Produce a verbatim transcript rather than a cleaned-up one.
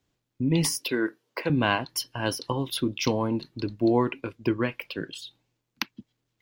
Mister Kamat has also joined the board of directors.